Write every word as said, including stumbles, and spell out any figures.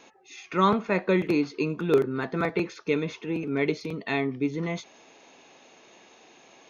Strong faculties include mathematics, chemistry, medicine, and business.